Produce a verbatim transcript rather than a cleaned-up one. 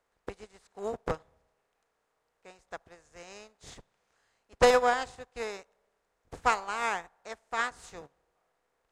pedir desculpa quem está presente. Então, eu acho que falar é fácil.